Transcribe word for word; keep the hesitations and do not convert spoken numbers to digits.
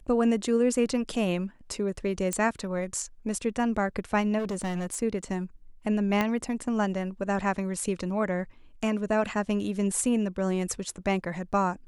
But when the jeweler's agent came, two or three days afterwards, Mister Dunbar could find no design that suited him, and the man returned to London without having received an order, and without having even seen the brilliants which the banker had bought.